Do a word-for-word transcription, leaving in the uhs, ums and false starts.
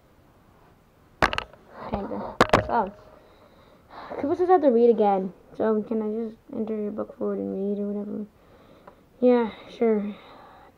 Kinda. So, people just have to read again. So, can I just enter your book forward and read or whatever? Yeah, sure.